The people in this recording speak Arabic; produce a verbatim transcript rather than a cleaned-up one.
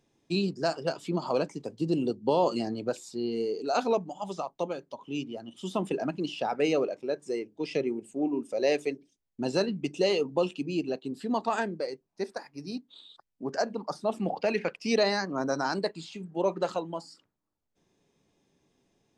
اكيد، لا لا، في محاولات لتجديد الاطباق يعني، بس آه، الاغلب محافظ على الطابع التقليدي يعني، خصوصا في الاماكن الشعبيه، والاكلات زي الكشري والفول والفلافل ما زالت بتلاقي اقبال كبير. لكن في مطاعم بقت تفتح جديد وتقدم اصناف مختلفه كتيره يعني. ما ده انا عندك الشيف بوراك دخل مصر.